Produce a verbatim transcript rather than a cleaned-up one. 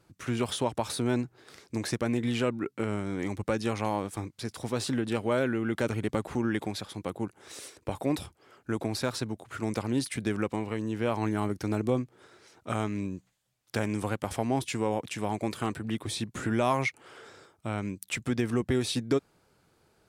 plusieurs soirs par semaine, donc c'est pas négligeable, euh, et on peut pas dire genre, enfin c'est trop facile de dire ouais le, le cadre il est pas cool, les concerts sont pas cool. Par contre, le concert c'est beaucoup plus long-termiste, tu développes un vrai univers en lien avec ton album, euh, t'as une vraie performance, tu vas, tu vas rencontrer un public aussi plus large, euh, tu peux développer aussi d'autres